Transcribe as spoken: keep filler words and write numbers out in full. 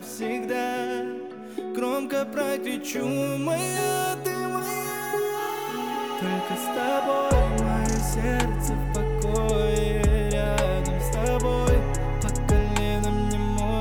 всегда. Громко прокричу: моя ты моя. Только с тобой мое сердце в покое.